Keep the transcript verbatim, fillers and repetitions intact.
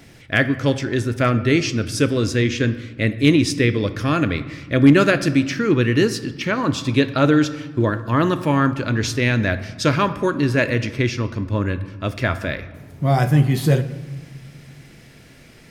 Agriculture is the foundation of civilization and any stable economy. And we know that to be true, but it is a challenge to get others who aren't on the farm to understand that. So how important is that educational component of CAFE? Well, I think you said it